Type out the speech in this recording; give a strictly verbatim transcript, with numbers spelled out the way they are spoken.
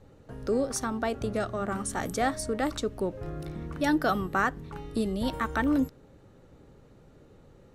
satu sampai tiga orang saja sudah cukup. Yang keempat, ini akan men-